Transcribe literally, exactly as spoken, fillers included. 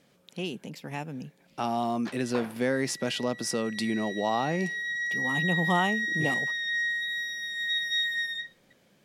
Hey, thanks for having me. Um, it is a very special episode. Do you know why? Do I know why? No.